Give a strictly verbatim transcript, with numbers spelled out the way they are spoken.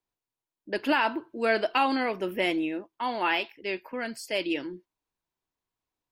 The club were the owner of the venue, unlike their current stadium.